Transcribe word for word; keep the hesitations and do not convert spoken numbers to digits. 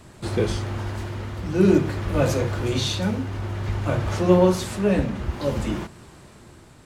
This. Luke was a Christian, a close friend of the